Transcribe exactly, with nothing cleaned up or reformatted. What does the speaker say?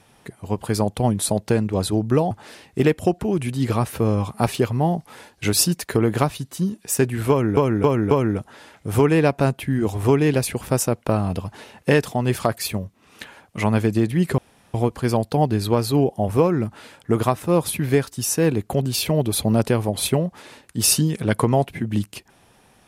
représentant une centaine d'oiseaux blancs, et les propos du dit graffeur affirmant, je cite, que le graffiti c'est du vol, vol, vol, vol, voler la peinture, voler la surface à peindre, être en effraction. J'en avais déduit qu'en représentant des oiseaux en vol, le graffeur subvertissait les conditions de son intervention, ici la commande publique.